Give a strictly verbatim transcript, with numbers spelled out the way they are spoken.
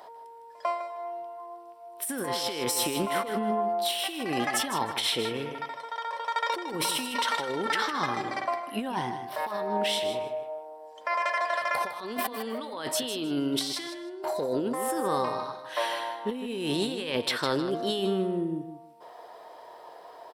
自是寻春去教迟，不须惆怅愿芳时。狂风落尽深红色，绿叶成荫